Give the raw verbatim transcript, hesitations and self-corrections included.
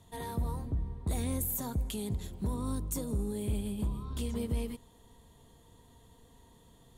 I won't. Less talking, more doing. Give me, baby.